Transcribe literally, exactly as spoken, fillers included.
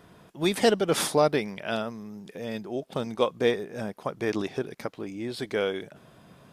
We've had a bit of flooding, um, and Auckland got ba- uh, quite badly hit a couple of years ago.